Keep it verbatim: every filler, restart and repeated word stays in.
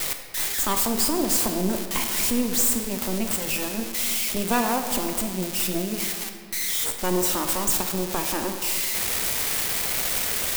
En fonction de ce qu'on a appris aussi quand on était jeune, les valeurs qui ont été véhiculées dans notre enfance par nos parents,